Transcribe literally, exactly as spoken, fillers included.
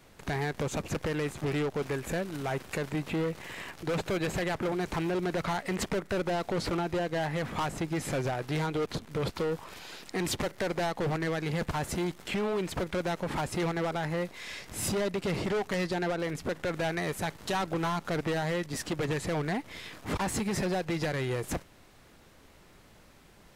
हैं तो सबसे पहले इस वीडियो को दिल से लाइक कर दीजिए। दोस्तों, जैसा कि आप लोगों ने थंबनेल में देखा, इंस्पेक्टर दया को सुना दिया गया है फांसी की सज़ा। जी हाँ दोस्तों, इंस्पेक्टर दया को होने वाली है फांसी। क्यों इंस्पेक्टर दया को फांसी होने वाला है? सीआईडी के हीरो कहे जाने वाले इंस्पेक्टर दया ने ऐसा क्या गुनाह कर दिया है जिसकी वजह से उन्हें फांसी की सज़ा दी जा रही है? सब